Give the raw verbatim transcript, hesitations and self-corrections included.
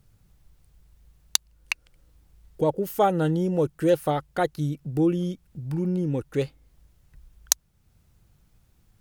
Kwaku fanani mocuɛ fa kaki boli bluni mocuɛ.